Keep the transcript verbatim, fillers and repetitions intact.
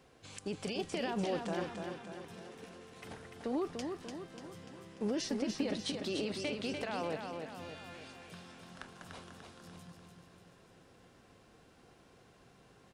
И третья, и третья работа. работа. Тут, тут вышиты перчики, перчики и всякие и травы. травы.